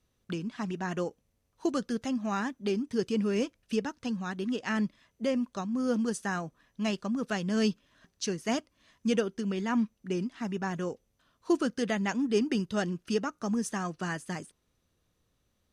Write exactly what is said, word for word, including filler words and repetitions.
đến hai mươi ba độ. Khu vực từ Thanh Hóa đến Thừa Thiên Huế, phía Bắc Thanh Hóa đến Nghệ An, đêm có mưa, mưa rào, ngày có mưa vài nơi, trời rét, nhiệt độ từ mười lăm đến hai mươi ba độ. Khu vực từ Đà Nẵng đến Bình Thuận, phía Bắc có mưa rào và rải rác.